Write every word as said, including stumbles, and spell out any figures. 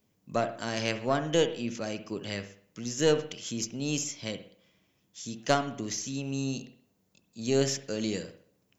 but I have wondered if I could have preserved his knees had he come to see me years earlier.